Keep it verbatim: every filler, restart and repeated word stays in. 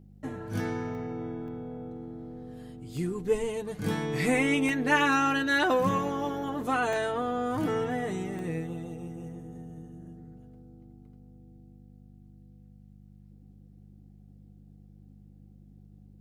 You've been hanging out in that old violin.